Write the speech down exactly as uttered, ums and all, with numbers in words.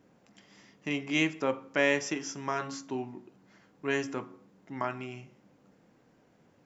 he gave the pair six months to raise the money